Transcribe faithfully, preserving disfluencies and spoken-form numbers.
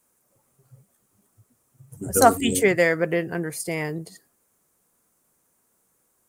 I saw a feature there, but I didn't understand.